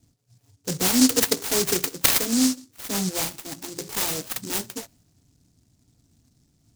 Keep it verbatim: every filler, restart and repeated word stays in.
The band is supported of singer, songwriter and guitarist Michael